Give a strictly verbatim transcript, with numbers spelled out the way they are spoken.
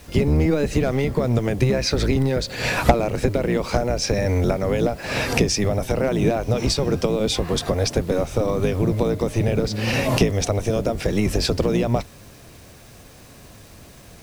¿Quién me iba a decir a mí cuando metía esos guiños a las recetas riojanas en la novela que se iban a hacer realidad, ¿no? Y sobre todo eso, pues con este pedazo de grupo de cocineros que me están haciendo tan feliz. Es otro día más